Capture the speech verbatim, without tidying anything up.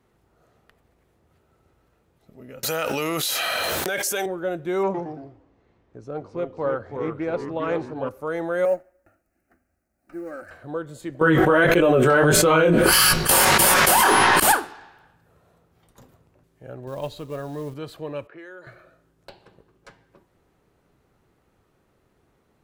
So we got that loose. Next thing we're going to do is unclip our A B S line from our frame rail. Do our emergency brake bracket on the driver's side. And we're also going to remove this one up here.